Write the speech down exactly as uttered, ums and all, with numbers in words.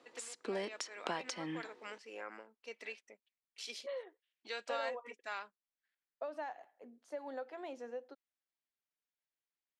Split todavía, pero, button. Ay, no me acuerdo cómo se llama. Qué triste. Yo toda despistada. O sea, según lo que me dices de tu